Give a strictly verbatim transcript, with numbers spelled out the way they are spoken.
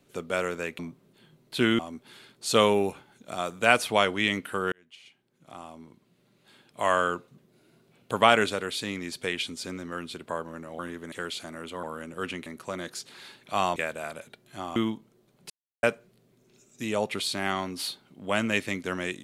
the better they can do. Um, so uh, that's why we encourage um, our providers that are seeing these patients in the emergency department or even care centers or in urgent care clinics um, get at it. Um, to get the ultrasounds when they think there may